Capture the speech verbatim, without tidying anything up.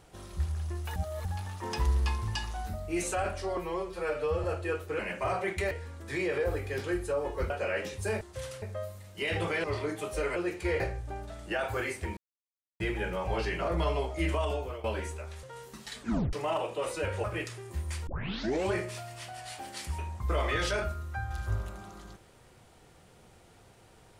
I sad ću unutra dodati od prve paprike, dvije velike žlice ovog kod rajčice, jednu veliku žlicu crvelike, ja koristim dimljenu, a može i normalnu, i dva logorova lista. Ću malo to sve popriti, ulit, promiješat.